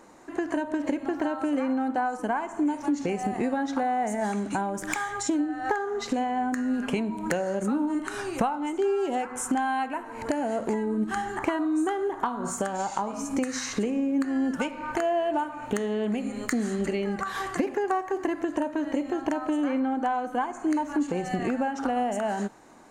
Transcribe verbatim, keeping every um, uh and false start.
Trippel, trappel, trippel, trappel, in und aus, reißen auf den Spesen übern Schlern aus. Hinterm Schlern kommt der Mond, fangen die Hexner gleich da un, kämmen außer aus die Schlend, wickel, wackel, mitten Grind. Wickel, wackel, trippel, trappel, trippel, trappel, in und aus, reißen auf den Spesen übern Schlern.